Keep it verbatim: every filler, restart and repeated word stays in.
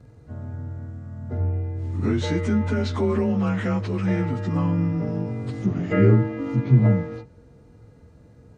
We zitten thuis, corona gaat door heel het land. Door heel het land.